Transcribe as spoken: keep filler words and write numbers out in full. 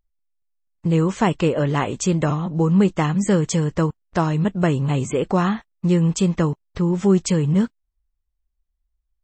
Nếu phải kể ở lại trên đó bốn mươi tám giờ chờ tàu, toi mất bảy ngày dễ quá, nhưng trên tàu, thú vui trời nước.